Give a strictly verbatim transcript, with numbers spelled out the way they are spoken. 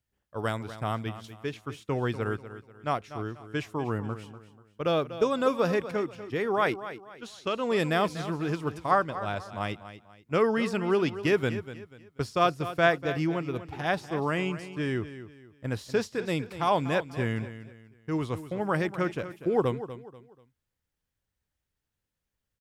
around this time. They just fish for stories that are not true, fish for rumors. But uh, Villanova head coach Jay Wright just suddenly announces his retirement last night. No reason really given, besides the fact that he wanted to pass the reins to an assistant named Kyle Neptune, who was a former head coach at Fordham.